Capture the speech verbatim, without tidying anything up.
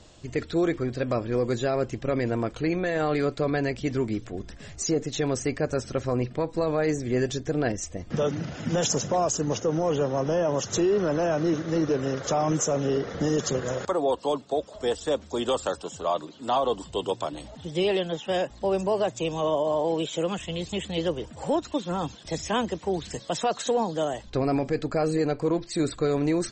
arhitekturi koju treba prilagođavati promjenama klime, ali o tome neki drugi put. Sjetit ćemo se i katastrofalnih poplava iz dvije hiljade četrnaeste. Da nešto spasimo što možemo, ali nemamo s čime, nema nigdje ni čamca, ni ničega. Prvo to pokupe sve koji dosta što su radili, narodu što dopane. Dijeljeno sve ovim bogatim, ovi siromašni nisu ništa ni dobili. Kod ko znam, te stranke puste, pa svako svom daje. To nam opet ukazuje na korupciju s kojom ni